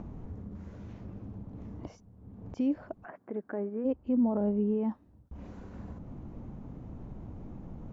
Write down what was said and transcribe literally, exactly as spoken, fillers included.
стих о стрекозе и муравье.